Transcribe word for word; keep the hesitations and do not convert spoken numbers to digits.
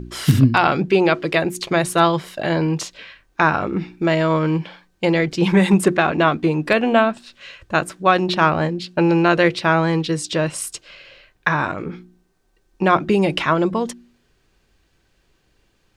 um, being up against myself and um, my own inner demons about not being good enough. That's one challenge. And another challenge is just um, not being accountable.